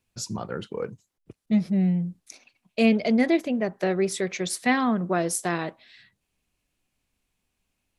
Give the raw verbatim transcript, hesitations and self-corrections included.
mothers would. Mm-hmm. And another thing that the researchers found was that